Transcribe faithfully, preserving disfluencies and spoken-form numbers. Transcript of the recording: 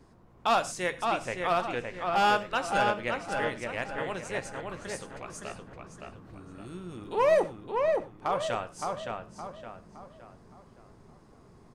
Oh, sick. Oh, sick. Oh, that's good. Um, that's not a good experience again. What is this? What is this? Crystal cluster. Ooh. Ooh. Ooh. Power shots. Power shots. Power shots. Power shots.